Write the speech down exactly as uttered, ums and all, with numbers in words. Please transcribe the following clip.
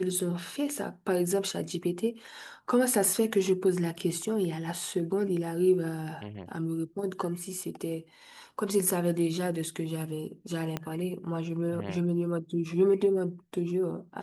ils ont fait ça. Par exemple, ChatGPT, comment ça se fait que je pose la question et à la seconde, il arrive à, Mhm. à me répondre comme si c'était, comme s'il savait déjà de ce que j'avais, j'allais parler. Moi, je me, je Mhm. me demande toujours, je me demande toujours,